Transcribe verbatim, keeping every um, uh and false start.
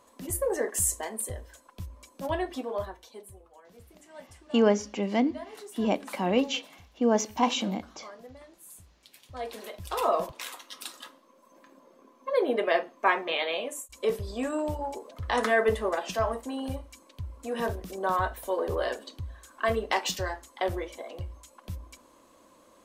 These things are expensive. No wonder people don't have kids anymore. These things are like two dollars. He was driven, he had courage, he was passionate. Like, oh, I didn't need to buy, buy mayonnaise. If you have never been to a restaurant with me, you have not fully lived. I need extra everything.